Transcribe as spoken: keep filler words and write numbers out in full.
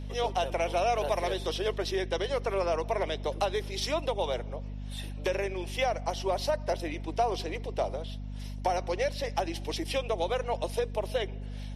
a trasladar ao Parlamento, señor presidente, veño a trasladar ao Parlamento a decisión do Goberno de renunciar ás súas actas de diputados e diputadas para poñerse a disposición do Goberno o cen por cen